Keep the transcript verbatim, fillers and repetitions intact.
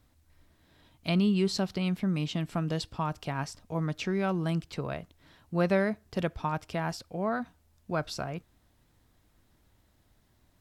Any use of the information from this podcast or material linked to it, whether to the podcast or website,